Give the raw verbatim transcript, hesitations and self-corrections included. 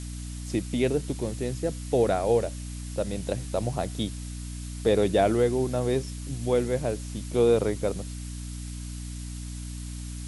si pierdes tu conciencia por ahora, o sea, mientras estamos aquí, pero ya luego una vez vuelves al ciclo de reencarnación.